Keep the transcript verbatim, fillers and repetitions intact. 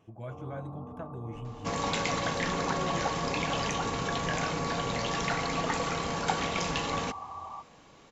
Eu gosto de jogar no computador hoje em dia.